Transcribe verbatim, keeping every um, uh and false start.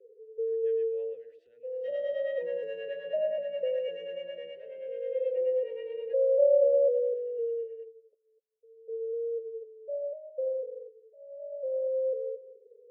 forgive you of all of your sins.